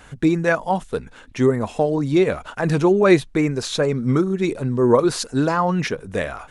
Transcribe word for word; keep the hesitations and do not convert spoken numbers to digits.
been there often during a whole year, and had always been the same moody and morose lounger there.